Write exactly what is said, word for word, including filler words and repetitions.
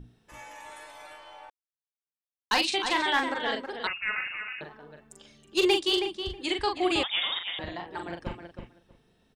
Aisha channel அன்பர்களுக்கு இன்னைக்கு இருக்கக்கூடிய நம்மளுக்கு